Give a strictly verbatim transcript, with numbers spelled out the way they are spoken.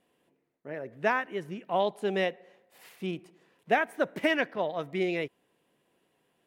right? Like that is the ultimate feat. That's the pinnacle of being a